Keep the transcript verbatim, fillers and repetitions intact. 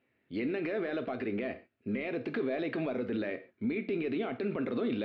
என்னங்க வேலை பார்க்குறீங்க? நேரத்துக்கு வேலைக்கும் வர்றதில்ல, மீட்டிங் எதையும் அட்டென்ட் பண்ணுறதும் இல்லை.